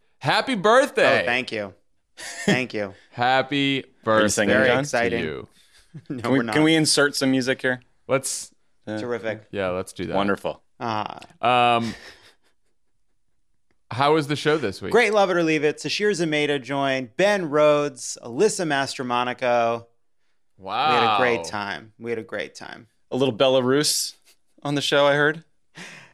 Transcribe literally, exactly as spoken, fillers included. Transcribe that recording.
Happy birthday. Oh, thank you. Thank you. Happy birthday. Are you singing, Very John? exciting. To you. no, can, we, we're not. Can we insert some music here? Let's. Uh, Terrific. Yeah, let's do that. Wonderful. Uh, um, how was the show this week? Great. Love it or leave it. Sashir Zamata joined. Ben Rhodes. Alyssa Mastromonaco. Wow. We had a great time. We had a great time. A little Belarus on the show, I heard.